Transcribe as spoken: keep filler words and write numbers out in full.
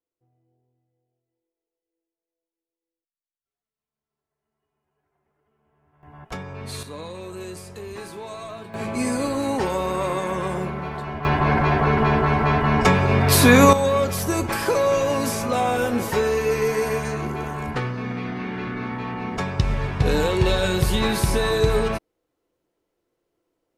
So this is what you want, to watch the coastline fade, and as you sail